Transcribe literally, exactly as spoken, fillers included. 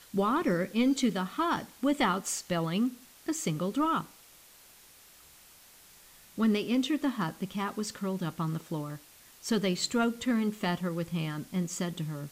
water into the hut without spilling a single drop. When they entered the hut, the cat was curled up on the floor. So they stroked her and fed her with ham and said to her,